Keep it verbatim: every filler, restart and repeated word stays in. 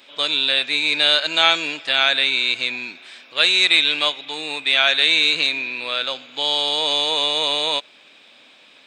الذين أنعمت عليهم غير المغضوب عليهم ولا الضالين.